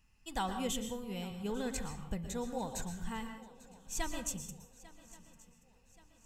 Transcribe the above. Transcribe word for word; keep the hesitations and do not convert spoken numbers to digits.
樱岛月神公园游乐场本周末重开，下面请。